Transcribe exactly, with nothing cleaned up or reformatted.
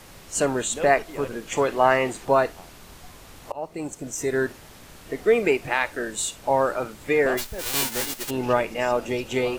some respect for the Detroit Lions, but all things considered, the Green Bay Packers are a very good team right now, J J.